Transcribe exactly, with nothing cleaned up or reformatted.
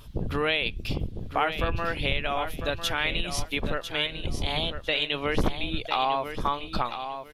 Drake, former head of the Chinese Department at the University of Hong Kong.